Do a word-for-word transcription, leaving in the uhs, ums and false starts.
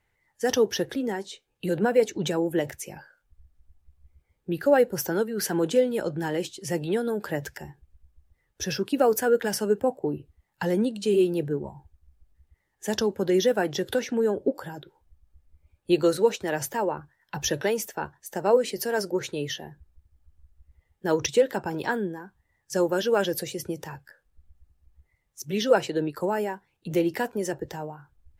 Zaczął przeklinać i odmawiać udziału w lekcjach. Mikołaj postanowił samodzielnie odnaleźć zaginioną kredkę. Przeszukiwał cały klasowy pokój, ale nigdzie jej nie było. Zaczął podejrzewać, że ktoś mu ją ukradł. Jego złość narastała, a przekleństwa stawały się coraz głośniejsze. Nauczycielka pani Anna zauważyła, że coś jest nie tak. Zbliżyła się do Mikołaja i delikatnie zapytała: